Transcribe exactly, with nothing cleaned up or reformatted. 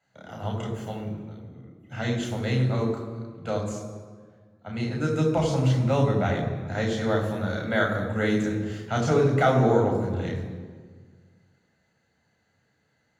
Afhankelijk van hij is van mening ook dat Ame dat dat past dan misschien wel weer bij hem. Hij is heel erg van, eh, America great en hij had zo in de Koude Oorlog kunnen leven.